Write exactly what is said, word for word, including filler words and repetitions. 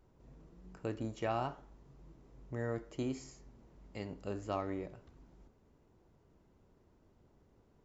Kadijah Myrtis and Azaria